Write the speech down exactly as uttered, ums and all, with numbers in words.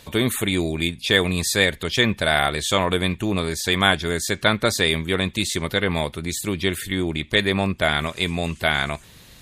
In Friuli c'è un inserto centrale, sono le ventuno del sei maggio del settantasei, un violentissimo terremoto distrugge il Friuli pedemontano e montano.